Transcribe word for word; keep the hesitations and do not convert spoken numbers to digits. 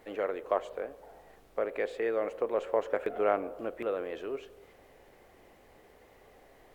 en Jordi Costa, perquè sé doncs, tot l'esforç que ha fet durant una pila de mesos